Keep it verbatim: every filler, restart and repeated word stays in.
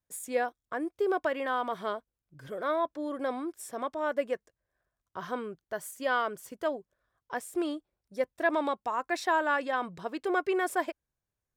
स्य अन्तिमपरिणामः घृणापूर्णं समपादयत्। अहं तस्यां स्थितौ अस्मि यत्र मम पाकशालायां भवितुमपि न सहे।